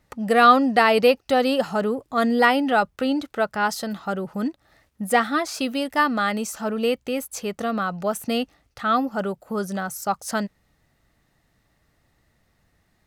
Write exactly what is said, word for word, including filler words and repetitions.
Ground डाइरेक्टरीहरू online र print प्रकाशनहरू हुन् जहाँ शिविरका मानिसहरूले त्यस क्षेत्रमा बस्ने ठाउँहरू खोज्न सक्छन्।